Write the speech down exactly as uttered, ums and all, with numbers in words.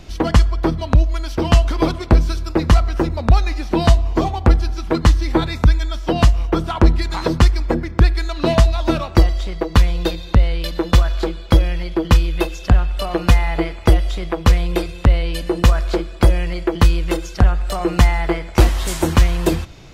Strike it because my movement is strong. Cause we consistently rapping, see my money is long. All my bitches is with me, see how they singing the song. That's how we get in the stick and we be digging them long. I let them touch it, bring it, pay it, watch it, turn it, leave it, stop, format it. Touch it, bring it, pay it, watch it, turn it, leave it, stop, format it.